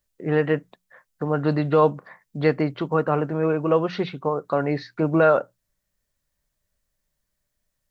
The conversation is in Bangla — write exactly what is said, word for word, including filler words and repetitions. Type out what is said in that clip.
রিলেটেড, তোমার যদি জব যেতে ইচ্ছুক হয় তাহলে তুমি এগুলো অবশ্যই শিখো, কারণ এই স্কিল গুলা